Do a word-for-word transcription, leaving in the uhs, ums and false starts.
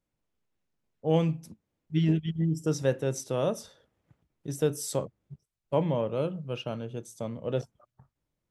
Und wie, wie ist das Wetter jetzt dort? Ist jetzt so Sommer, oder? Wahrscheinlich jetzt dann. Oder?